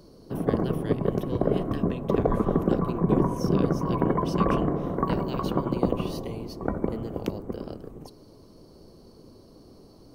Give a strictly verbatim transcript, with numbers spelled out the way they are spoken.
Left, right, left, right, until it hit that big tower, knocking both sides like an intersection. That last one on the edge stays, and then all of the other ones.